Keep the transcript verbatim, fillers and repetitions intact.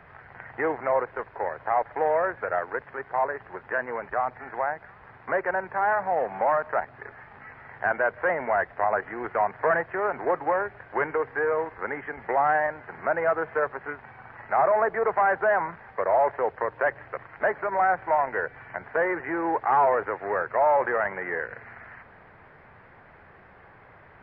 You've noticed, of course, how floors that are richly polished with genuine Johnson's wax make an entire home more attractive. And that same wax polish used on furniture and woodwork, windowsills, Venetian blinds, and many other surfaces not only beautifies them, but also protects them, makes them last longer, and saves you hours of work all during the year.